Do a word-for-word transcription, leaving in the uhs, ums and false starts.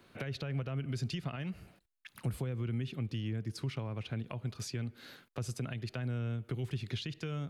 Gleich steigen wir damit ein bisschen tiefer ein. Und vorher würde mich und die, die Zuschauer wahrscheinlich auch interessieren, was ist denn eigentlich deine berufliche Geschichte